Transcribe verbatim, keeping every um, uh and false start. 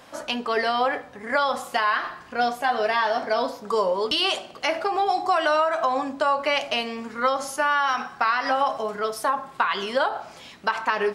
En color rosa, rosa dorado, rose gold. Y es como un color o un toque en rosa palo o rosa pálido. Va a estar